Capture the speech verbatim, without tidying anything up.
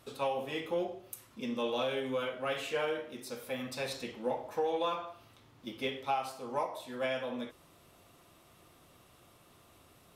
versatile vehicle. In the low uh, ratio, it's a fantastic rock crawler. You get past the rocks, you're out on the